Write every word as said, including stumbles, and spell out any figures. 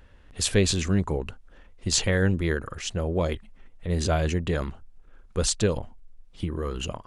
His face is wrinkled, his hair and beard are snow white, and his eyes are dim, but still he rose on.